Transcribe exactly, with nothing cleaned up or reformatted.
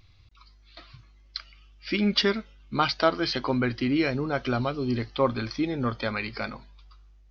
Fincher más tarde se convertiría en un aclamado director del cine norteamericano.